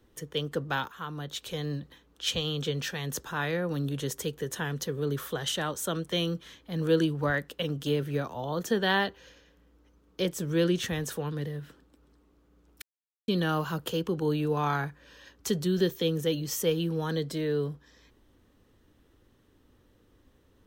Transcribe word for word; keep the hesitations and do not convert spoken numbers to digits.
to think about how much can change and transpire when you just take the time to really flesh out something and really work and give your all to that. It's really transformative. You know how capable you are to do the things that you say you want to do.